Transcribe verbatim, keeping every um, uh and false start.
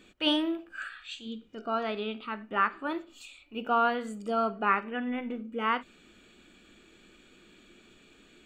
pink sheet because I didn't have black one, because the background is black.